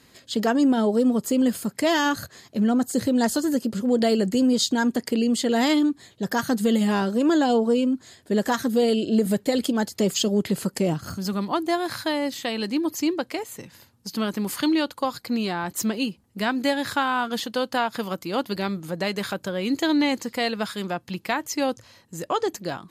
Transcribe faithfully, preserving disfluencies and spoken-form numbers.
שגם אם ההורים רוצים לפקח, הם לא מצליחים לעשות את זה, כי פשוט עוד הילדים ישנם את הכלים שלהם, לקחת ולהערים על ההורים, ולקחת ולבטל כמעט את האפשרות לפקח. וזו גם עוד דרך שהילדים מוציאים בכסף. זאת אומרת, הם הופכים להיות כוח קנייה עצמאי, גם דרך הרשתות החברתיות, וגם ודאי דרך אתרי אינטרנט כאלה ואחרים, ואפליקציות, זה עוד אתגר.